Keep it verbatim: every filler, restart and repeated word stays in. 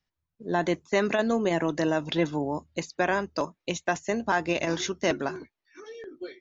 La decembra numero de la revuo Esperanto estas senpage elŝutebla.